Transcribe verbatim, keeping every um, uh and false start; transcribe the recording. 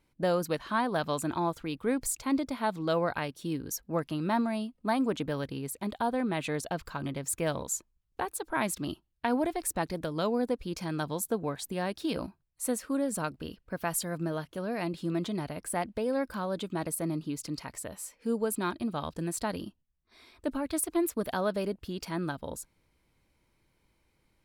Those with high levels in all three groups tended to have lower I Qs, working memory, language abilities, and other measures of cognitive skills. That surprised me. I would have expected the lower the P ten levels, the worse the I Q, says Huda Zogby, professor of molecular and human genetics at Baylor College of Medicine in Houston, Texas, who was not involved in the study. The participants with elevated P ten levels